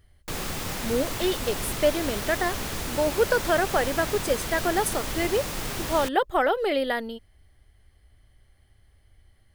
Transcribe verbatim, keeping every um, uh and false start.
ମୁଁ ଏଇ ଏକ୍ସପେରିମେଣ୍ଟଟା ବହୁତ ଥର କରିବାକୁ ଚେଷ୍ଟା କଲା ସତ୍ତ୍ୱେ ବି ଭଲ ଫଳ ମିଳିଲାନି ।